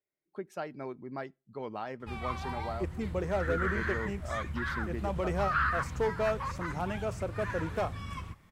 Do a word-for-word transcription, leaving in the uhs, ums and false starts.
quick side note, we might go live every once in a while. इतनी बढ़िया remedy techniques, इतना बढ़िया astro का समझाने का सर का तरीका